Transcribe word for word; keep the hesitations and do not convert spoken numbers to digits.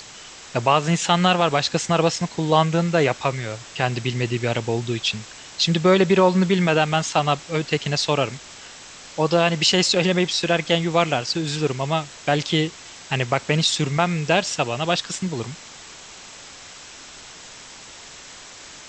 Ya bazı insanlar var başkasının arabasını kullandığında yapamıyor. Kendi bilmediği bir araba olduğu için. Şimdi böyle biri olduğunu bilmeden ben sana ötekine sorarım. O da hani bir şey söylemeyip sürerken yuvarlarsa üzülürüm ama belki hani bak ben hiç sürmem derse bana başkasını bulurum.